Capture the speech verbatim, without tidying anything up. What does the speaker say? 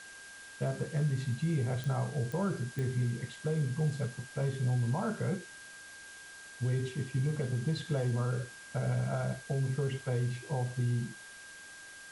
that the M D C G has now authoritatively explained the concept of placing on the market, which, if you look at the disclaimer uh, on the first page of the